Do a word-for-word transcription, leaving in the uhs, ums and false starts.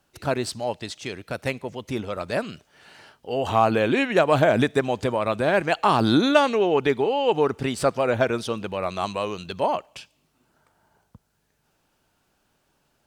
karismatisk kyrka. Tänk att få tillhöra den. Och halleluja, vad härligt det måste vara där med alla nådegåvor. Prisat vare Herrens underbara namn, var underbart.